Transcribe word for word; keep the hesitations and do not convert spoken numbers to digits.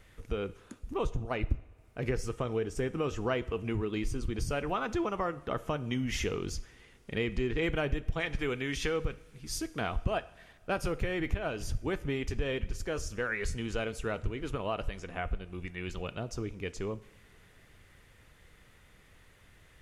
the most ripe, I guess is a fun way to say it, the most ripe of new releases, we decided why not do one of our, our fun news shows. And Abe did. Abe and I did plan to do a news show, but he's sick now. But that's okay, because with me today to discuss various news items throughout the week, there's been a lot of things that happened in movie news and whatnot, so we can get to them.